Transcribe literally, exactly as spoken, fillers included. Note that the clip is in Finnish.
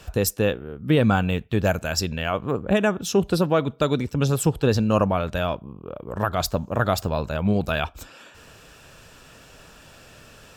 lähtee sitten viemään niin tytärtään sinne. Ja heidän suhteensa vaikuttaa kuitenkin tämmöiseltä suhteellisen normaalilta ja rakasta, rakastavalta ja muuta. Ja